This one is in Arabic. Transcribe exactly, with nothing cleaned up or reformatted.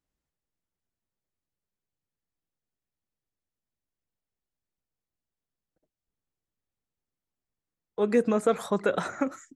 وجهة نظر خاطئة.